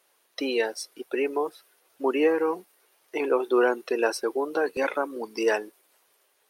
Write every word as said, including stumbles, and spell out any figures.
Tías y primos murieron en los durante la Segunda Guerra Mundial.